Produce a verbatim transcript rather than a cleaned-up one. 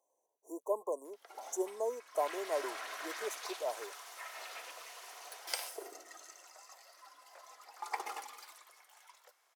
ही company Chennai, Tamil Nadu येथे स्थित आहे.